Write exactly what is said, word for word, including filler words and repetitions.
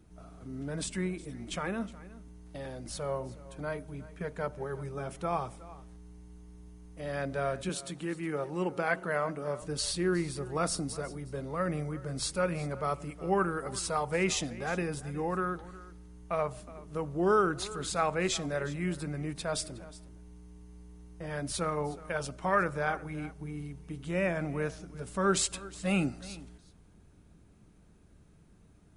uh, ministry in China. And so tonight we pick up where we left off. And uh, just to give you a little background of this series of lessons that we've been learning, we've been studying about the order of salvation. That is the order of the words for salvation that are used in the New Testament. And so as a part of that, we, we began with the first things.